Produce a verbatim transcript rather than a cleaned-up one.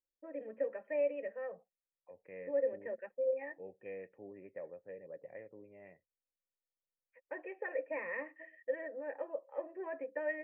Thôi thì một chầu cà phê đi được không? Ok. Thua thì một Thu. chầu cà phê nhá. Ok, Thu thì cái chầu cà phê này bà trả cho tôi nha. Ok, sao lại trả? Ông ông thua thì tôi